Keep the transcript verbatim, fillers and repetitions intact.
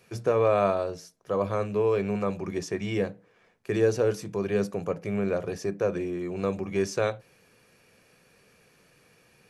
Estabas trabajando en una hamburguesería. Quería saber si podrías compartirme la receta de una hamburguesa.